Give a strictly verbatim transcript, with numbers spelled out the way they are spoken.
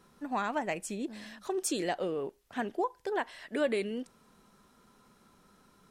văn hóa và giải trí, ừ. không chỉ là ở Hàn Quốc, tức là đưa đến